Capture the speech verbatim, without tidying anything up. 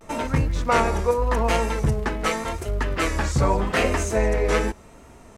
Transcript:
Reach my goal, so they say.